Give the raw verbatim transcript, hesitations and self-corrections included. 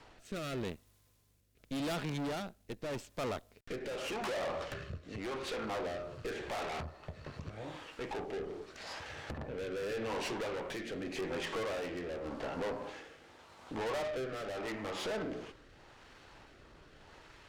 Zale, ilargia eta ezpalak. Eta zuga, jotzen bada ezpala, ekopo. Leheno zuga lortzitzen ditzen aizkora egira dut, no? Gorapena galin mazen,